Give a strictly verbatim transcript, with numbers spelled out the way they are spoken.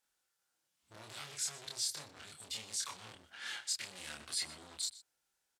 Vad Alexander den store och Djingis khan sprang igen på sin motståndare.